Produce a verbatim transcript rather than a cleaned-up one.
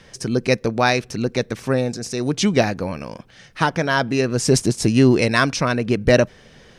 to look at the wife, to look at the friends and say, what you got going on? How can I be of assistance to you? And I'm trying to get better.